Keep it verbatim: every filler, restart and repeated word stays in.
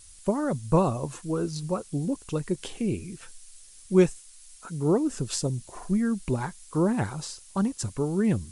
Far above was what looked like a cave, with a growth of some queer black grass on its upper rim.